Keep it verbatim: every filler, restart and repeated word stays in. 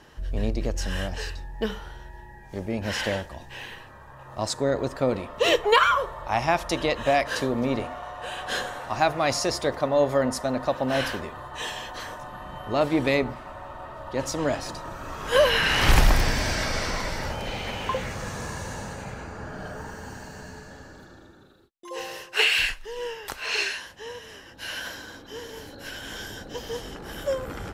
You need to get some rest. No. You're being hysterical. I'll square it with Cody. No! I have to get back to a meeting. I'll have my sister come over and spend a couple nights with you. Love you, babe. Get some rest.